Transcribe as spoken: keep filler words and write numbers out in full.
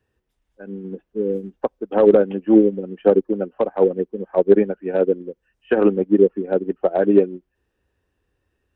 أن نستقطب هؤلاء النجوم وأن يشاركون الفرحة وأن يكونوا حاضرين في هذا الشهر المجيد وفي هذه الفعالية